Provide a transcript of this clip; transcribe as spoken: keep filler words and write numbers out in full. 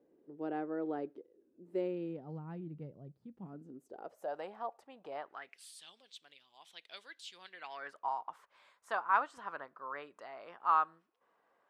whatever, like, they allow you to get, like, coupons and stuff. So they helped me get, like, so much money off, like, over two hundred dollars off. So I was just having a great day. Um,